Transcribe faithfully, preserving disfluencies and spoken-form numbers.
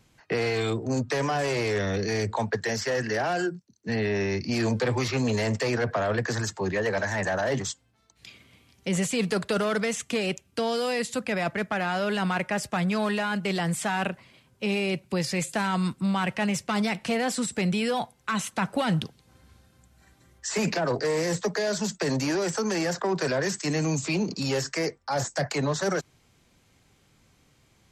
eh, un tema de eh, competencia desleal eh, y de un perjuicio inminente e irreparable que se les podría llegar a generar a ellos. Es decir, doctor Orbes, que todo esto que había preparado la marca española de lanzar eh, pues esta marca en España queda suspendido ¿hasta cuándo? Sí, claro, eh, esto queda suspendido. Estas medidas cautelares tienen un fin y es que hasta que no se